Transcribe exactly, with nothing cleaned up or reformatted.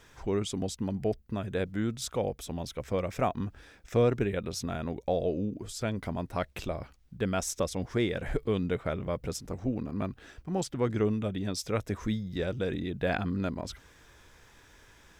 så måste man bottna i det budskap som man ska föra fram. Förberedelserna är nog A och O. Sen kan man tackla det mesta som sker under själva presentationen. Men man måste vara grundad i en strategi eller i det ämne man ska.